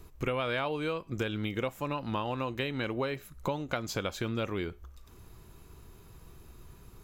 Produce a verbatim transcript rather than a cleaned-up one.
Prueba de audio del micrófono Maono Gamerwave con cancelación de ruido.